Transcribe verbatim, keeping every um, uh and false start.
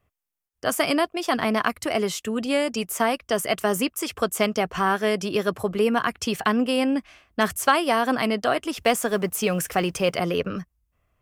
Das erinnert mich an eine aktuelle Studie, die zeigt, dass etwa siebzig Prozent der Paare, die ihre Probleme aktiv angehen, nach zwei Jahren eine deutlich bessere Beziehungsqualität erleben.